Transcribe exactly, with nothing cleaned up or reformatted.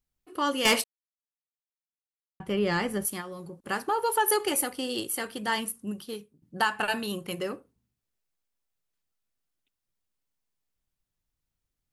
poliéster materiais assim a longo prazo, mas eu vou fazer o quê? Se é o que, se é o que dá, em- que dá para mim, entendeu?